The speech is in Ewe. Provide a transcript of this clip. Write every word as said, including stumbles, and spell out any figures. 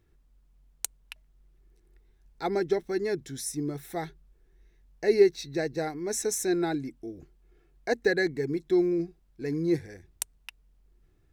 Amedzɔƒe nye du si me fa eye tsidzadza mesesẽna li o. Ete ɖe gemito ŋu le anyiehe.